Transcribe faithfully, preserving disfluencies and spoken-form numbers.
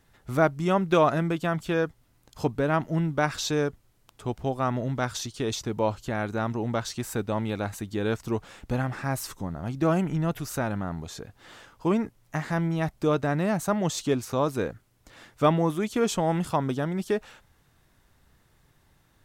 و بیام دائم بگم که خب برم اون بخش توپقم و اون بخشی که اشتباه کردم رو، اون بخشی که صدام یه لحظه گرفت رو برم حذف کنم. اگه دائم اینا تو سر من باشه، خب این اهمیت دادنه اصلا مشکل سازه. و موضوعی که به شما میخوام بگم اینه که